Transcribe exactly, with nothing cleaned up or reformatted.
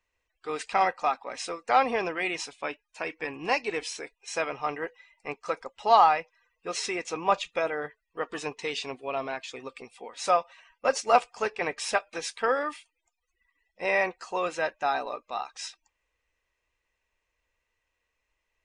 goes counterclockwise. So down here in the radius, if I type in negative seven hundred and click apply, you'll see it's a much better representation of what I'm actually looking for. So let's left click and accept this curve and close that dialog box.